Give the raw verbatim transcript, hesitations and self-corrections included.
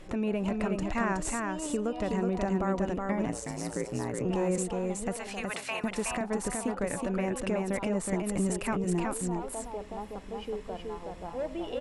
the meeting had come to pass, he looked at Henry Dunbar with an earnest, scrutinizing gaze, as if he would fain have discovered the secret of the man's guilt or innocence in his countenance.